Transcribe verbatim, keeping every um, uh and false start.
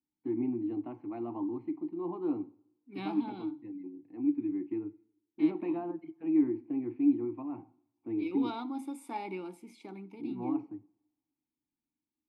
termina de jantar, você vai lavar a louça e continua rodando. Você uhum. sabe o que tá acontecendo ainda. É muito divertido. É uma pegada de Stranger, Stranger Things, já ouviu falar? Stranger eu Things? Amo essa série, eu assisti ela inteirinha. Nossa.